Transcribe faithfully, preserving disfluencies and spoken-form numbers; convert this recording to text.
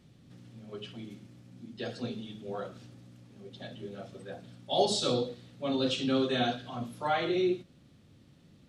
you know, which we, we definitely need more of. You know, we can't do enough of that. Also, I want to let you know that on Friday,